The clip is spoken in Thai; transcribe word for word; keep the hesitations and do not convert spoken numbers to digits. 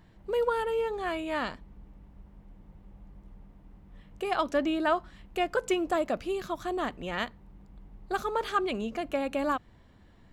ไม่ว่าได้ยังไงอะแกออกจะดีแล้วแกก็จริงใจกับพี่เขาขนาดเนี้ยแล้วเขามาทำอย่างนี้กับแกแกหลับ